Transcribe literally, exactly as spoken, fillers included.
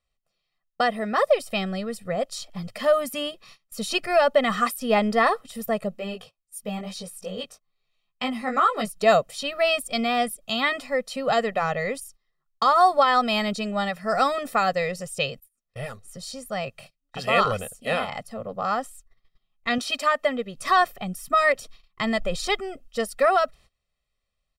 But her mother's family was rich and cozy, so she grew up in a hacienda, which was like a big Spanish estate. And her mom was dope. She raised Inez and her two other daughters, all while managing one of her own father's estates. Damn. So she's like she's a boss. Handling it. Yeah. yeah, total boss. And she taught them to be tough and smart, and that they shouldn't just grow up